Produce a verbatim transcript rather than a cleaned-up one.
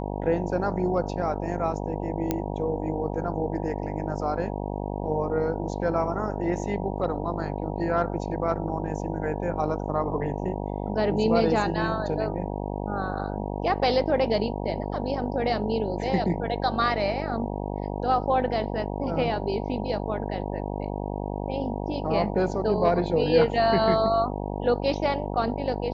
Train से ना view अच्छे आते हैं, रास्ते के भी जो व्यू होते हैं ना वो भी देख लेंगे नज़ारे। और उसके अलावा ना एसी बुक करूंगा मैं, क्योंकि यार पिछली बार नॉन एसी में गए थे, हालत खराब हो गई थी। गर्मी में जाना मतलब, हाँ क्या पहले थोड़े गरीब थे ना, अभी हम थोड़े अमीर हो गए, अब थोड़े कमा रहे हैं हम, तो अफोर्ड कर सकते हैं, अब एसी भी अफोर्ड कर सकते हैं। नहीं ठीक है, पैसों की बारिश हो रही है। लोकेशन कौन सी लोकेशन